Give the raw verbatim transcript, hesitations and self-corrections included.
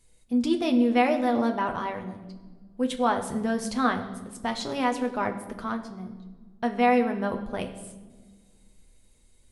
Indeed, they knew very little about Ireland, which was, in those times, especially as regards the continent, a very remote place.